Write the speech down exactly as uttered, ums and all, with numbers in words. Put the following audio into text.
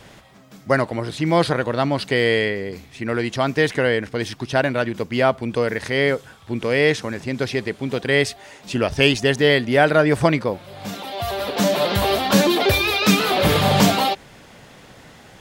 Bueno, como os decimos, os recordamos que, si no lo he dicho antes, que nos podéis escuchar en radio utopía punto org punto es o en el ciento siete punto tres si lo hacéis desde el dial radiofónico.